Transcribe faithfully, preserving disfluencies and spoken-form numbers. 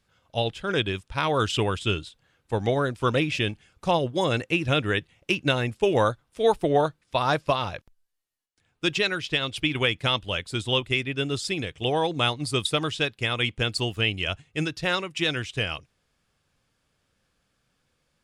alternative power sources. For more information, call one eight hundred, eight nine four, four four five five. The Jennerstown Speedway Complex is located in the scenic Laurel Mountains of Somerset County, Pennsylvania, in the town of Jennerstown.